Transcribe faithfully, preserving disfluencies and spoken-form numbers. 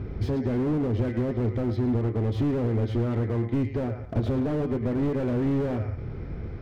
sesenta y uno, ya que otros están siendo reconocidos en la ciudad de Reconquista, al soldado que perdiera la vida